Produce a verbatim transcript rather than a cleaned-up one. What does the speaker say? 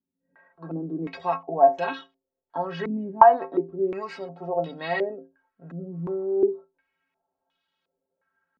On va en donner trois au hasard. En général, les premiers mots sont toujours les mêmes. Bonjour,